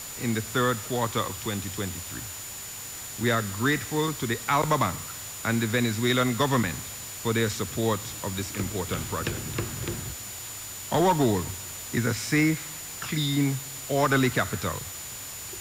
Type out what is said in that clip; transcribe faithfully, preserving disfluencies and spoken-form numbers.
in the third quarter of twenty twenty-three. We are grateful to the Alba Bank and the Venezuelan government for their support of this important project. Our goal is a safe, clean, orderly capital